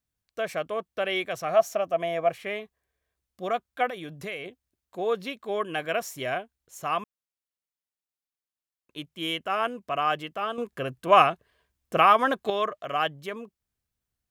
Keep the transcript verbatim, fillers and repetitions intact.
सप्तशतोत्तरैकसहस्रतमे वर्षे पुरक्कड्युद्धे कोझिकोड्नगरस्य सामन्त् इत्येतान् पराजितान् कृत्वा त्रावणकोर् राज्यं